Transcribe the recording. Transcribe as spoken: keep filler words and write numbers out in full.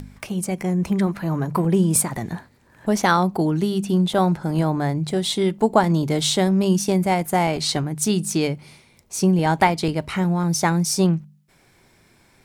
可以再跟听众朋友们鼓励一下的呢？我想要鼓励听众朋友们，就是不管你的生命现在在什么季节，心里要带着一个盼望，相信